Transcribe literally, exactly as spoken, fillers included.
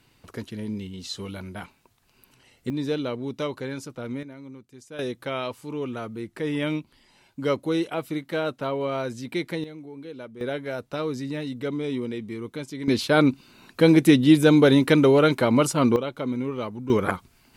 kan cine ni solanda inni zalla bu taw karen sata men an no te sai ka furo labe kayan ga koi Afrika tawa zike kayan gonge labe raga taw zinya igame yone bero kan sigine shan kan gite ji zambarin kan da waran kamar sandora kaminur rabu dora